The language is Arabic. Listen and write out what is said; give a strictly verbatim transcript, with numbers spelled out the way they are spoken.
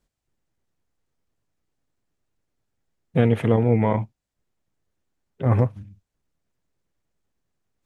يعني في العموم اه. اها.